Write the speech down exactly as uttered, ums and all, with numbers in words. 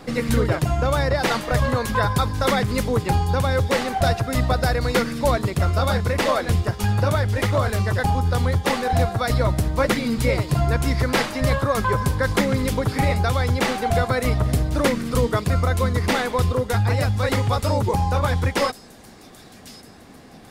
этих людях. Давай рядом прокнемся, отставать не будем. Давай угоним тачку и подарим ее школьникам. Давай приколимся, давай приколимся, как будто мы умерли вдвоем в один день. Напишем на стене кровью какую-нибудь хрень. Давай не будем говорить друг с другом. Ты прогонишь моего друга, а я твою подругу. Давай прикол.